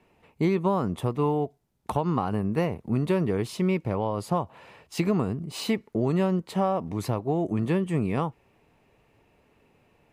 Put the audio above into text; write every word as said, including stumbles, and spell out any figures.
일 번 저도 겁 많은데 운전 열심히 배워서 지금은 십오 년 차 무사고 운전 중이요.